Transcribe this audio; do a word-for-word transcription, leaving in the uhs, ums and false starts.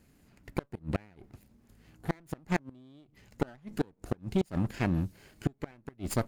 ก็เป็นได้ความสัมพันธ์นี้ก่อให้เกิดผลที่สำคัญคือการประดิษ